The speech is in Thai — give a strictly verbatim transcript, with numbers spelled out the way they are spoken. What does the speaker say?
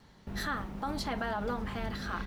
ค่ะต้องใช้ใบรับรองแพทย์ค่ะ